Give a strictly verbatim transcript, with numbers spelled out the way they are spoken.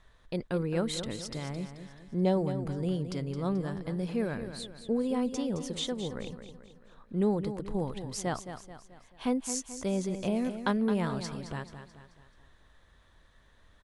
In Ariosto's day, no one believed any longer in the heroes or the ideals of chivalry, nor did the poet himself. Hence, there is an air of unreality about them.